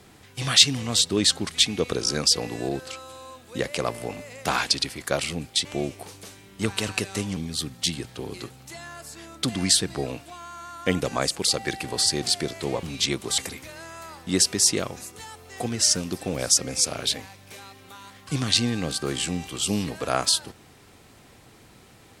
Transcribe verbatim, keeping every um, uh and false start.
Imagino nós dois curtindo a presença um do outro e aquela vontade de ficar junto um pouco. E eu quero que tenhamos o dia todo. Tudo isso é bom, ainda mais por saber que você despertou um dia gostoso e especial, começando com essa mensagem. Imagine nós dois juntos, um no braço do